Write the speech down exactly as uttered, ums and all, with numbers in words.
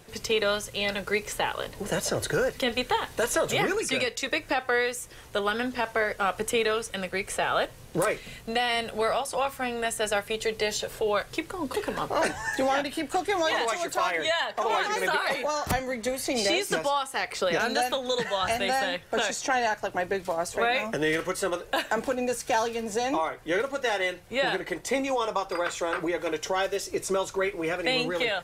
potatoes, and a Greek salad. Oh, that sounds good. Can't beat that. That sounds yeah. really good. So you get two big peppers, the lemon pepper, uh, potatoes, and the Greek salad. Right. Then we're also offering this as our featured dish for... Keep going, cooking, Mom. Oh, you wanted to keep cooking while yeah. you're talking? Yeah, come on, I'm sorry. Be... Well, I'm reducing this. She's the yes. boss, actually. Yes. I'm just then, the little boss, they then, say. But sorry. She's trying to act like my big boss right, right? now. And then you're going to put some of the... I'm putting the scallions in. All right, you're going to put that in. Yeah. We're going to continue on about the restaurant. We are going to try this. It smells great. We haven't Thank even really... You.